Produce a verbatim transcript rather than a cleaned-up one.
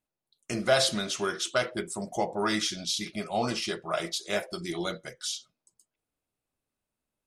investments were expected from corporations seeking ownership rights after the Olympics.